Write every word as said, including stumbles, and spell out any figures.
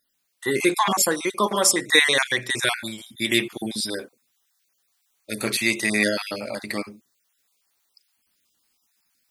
Et, et comment ça, et comment c'était avec tes amis et l'épouse euh, quand tu étais euh, à l'école?